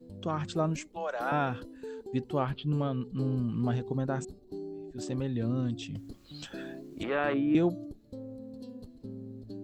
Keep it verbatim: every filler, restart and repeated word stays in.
VituArt lá no Explorar, VituArt numa, numa recomendação semelhante. E aí eu